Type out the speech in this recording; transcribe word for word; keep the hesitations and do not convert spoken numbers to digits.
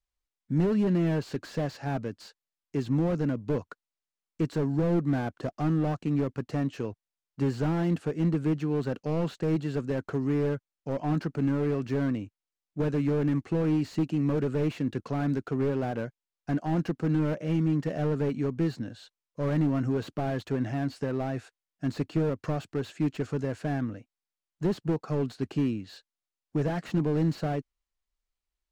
Millionaire Success Habits is more than a book. It's a roadmap to unlocking your potential, designed for individuals at all stages of their career or entrepreneurial journey. Whether you're an employee seeking motivation to climb the career ladder, an entrepreneur aiming to elevate your business, or anyone who aspires to enhance their life and secure a prosperous future for their family, this book holds the keys. With actionable insight